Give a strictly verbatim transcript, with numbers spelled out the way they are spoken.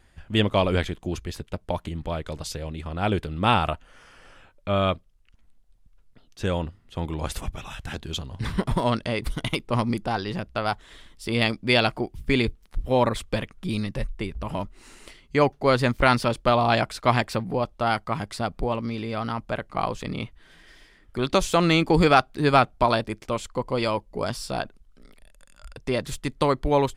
Viime kaudella yhdeksänkymmentäkuusi pistettä pakin paikalta, se on ihan älytön määrä. Öö, se, on, se on kyllä loistava pelaaja, täytyy sanoa. On, ei, ei tuohon mitään lisättävää. Siihen vielä, kun Filip Forsberg kiinnitettiin tuohon joukkueeseen franchise-pelaajaksi kahdeksan vuotta ja kahdeksan pilkku viisi miljoonaa per kausi, niin kyllä tuossa on niin kuin hyvät, hyvät paletit tuossa koko joukkueessa. Tietysti toi puolust,